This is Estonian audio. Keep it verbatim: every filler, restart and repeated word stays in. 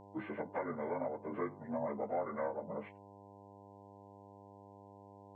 kus sa saad Tallinna tänavatel sõitma, no juba paari nädala pärast.